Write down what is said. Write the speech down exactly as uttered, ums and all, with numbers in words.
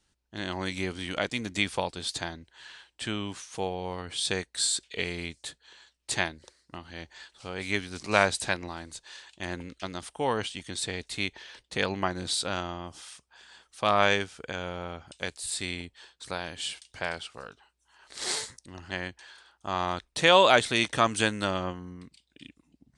and it only gives you, I think the default is ten. two, four, six, eight, ten. Okay, so it gives you the last ten lines, and and of course you can say t tail minus uh, five uh, etc slash password. Okay, uh, tail actually comes in um,